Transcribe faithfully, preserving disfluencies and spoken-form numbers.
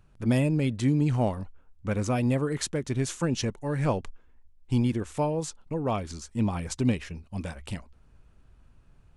The man may do me harm, but as I never expected his friendship or help, he neither falls nor rises in my estimation on that account.